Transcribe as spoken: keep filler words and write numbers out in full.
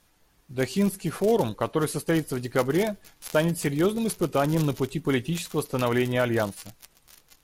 Дохинский форум, который состоится в декабре, станет серьезным испытанием на пути политического становления Альянса.